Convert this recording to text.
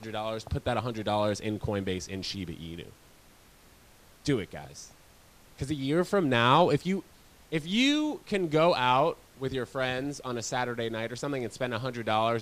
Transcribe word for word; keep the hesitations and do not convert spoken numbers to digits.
one hundred dollars, put that one hundred dollars in Coinbase in Shiba Inu. Do it, guys. Because a year from now, if you if you can go out with your friends on a Saturday night or something and spend one hundred dollars